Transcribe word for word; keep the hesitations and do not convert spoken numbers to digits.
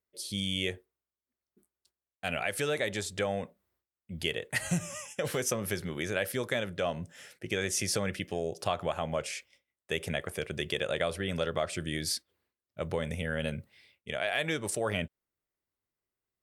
he, I don't know. I feel like I just don't get it with some of his movies. And I feel kind of dumb because I see so many people talk about how much they connect with it or they get it. Like I was reading Letterboxd reviews of Boy and the Heron, and, you know, I, I knew it beforehand.